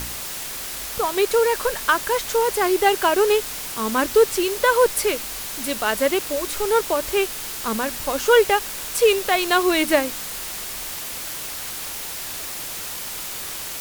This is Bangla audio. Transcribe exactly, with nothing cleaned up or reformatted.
টমেটোর এখন আকাশ ছোঁয়া চাহিদার কারণে আমার তো চিন্তা হচ্ছে যে বাজারে পৌঁছানোর পথে আমার ফসলটা ছিনতাই না হয়ে যায়।